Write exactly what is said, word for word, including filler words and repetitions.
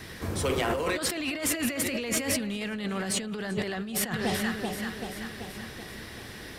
soñadores. Los feligreses de esta iglesia se unieron en oración durante la misa.